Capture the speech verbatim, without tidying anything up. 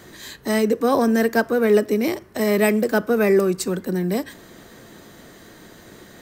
ഇതിപ്പോൾ ഒന്നര കപ്പ് വെള്ളത്തിന് രണ്ട് കപ്പ് വെള്ളം ഒഴിച്ചു കൊടുക്കുന്നുണ്ട്.